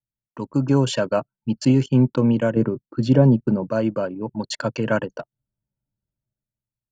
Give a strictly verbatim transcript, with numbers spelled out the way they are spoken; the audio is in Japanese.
六業者が密輸品とみられるクジラ肉の売買を持ちかけられた